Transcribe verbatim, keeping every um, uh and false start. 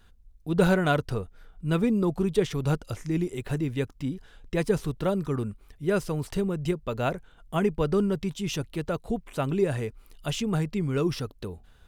उदाहरणार्थ, नवीन नोकरीच्या शोधात असलेली एखादी व्यक्ती त्याच्या सूत्रांकडून या संस्थेमध्ये पगार आणि पदोन्नतीची शक्यता खूप चांगली आहे अशी माहिती मिळवू शकतो.